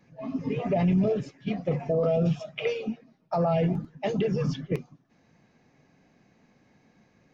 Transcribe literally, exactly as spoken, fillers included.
These animals keep the corals clean, alive, and disease-free.